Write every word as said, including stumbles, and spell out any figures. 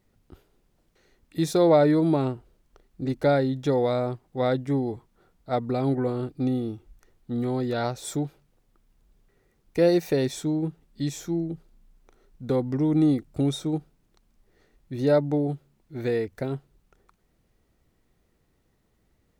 Iso wayuma lika ijowa waju ablangwa ni nyo yasu keifeisu isu dobru ni kunsu viabo veka